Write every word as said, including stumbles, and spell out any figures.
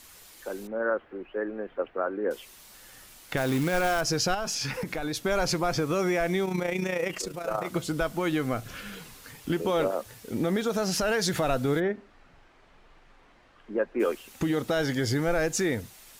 Καλημέρα στους Έλληνες της Αυστραλίας. Καλημέρα σε εσάς, καλησπέρα σε εμάς εδώ, διανύουμε, είναι έξι παρά είκοσι το απόγευμα. Λοιπόν, νομίζω θα σας αρέσει η Φαραντούρη. Γιατί όχι. Που γιορτάζει και σήμερα, έτσι.